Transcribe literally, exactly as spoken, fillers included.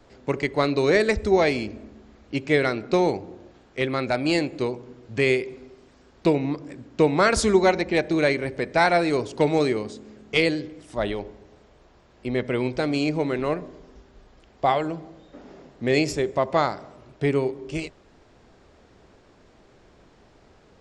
Porque cuando Él estuvo ahí y quebrantó el mandamiento de tom- tomar su lugar de criatura y respetar a Dios como Dios, Él falló. Y me pregunta mi hijo menor, Pablo, me dice, papá, pero ¿qué?